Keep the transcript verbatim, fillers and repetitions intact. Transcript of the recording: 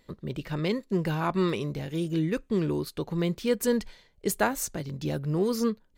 und Medikamentengaben in der Regel lückenlos dokumentiert sind, ist das bei den Diagnosen